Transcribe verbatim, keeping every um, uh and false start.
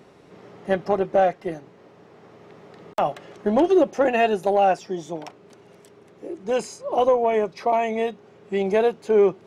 and put it back in. Now, removing the print head is the last resort. This other way of trying it, if you can get it to